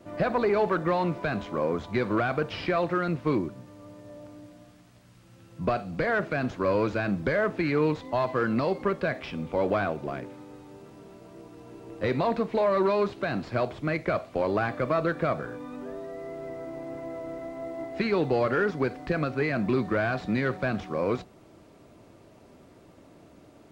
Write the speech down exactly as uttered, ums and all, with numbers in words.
Heavily overgrown fence rows give rabbits shelter and food. But bare fence rows and bare fields offer no protection for wildlife. A multiflora rose fence helps make up for lack of other cover. Field borders with timothy and bluegrass near fence rows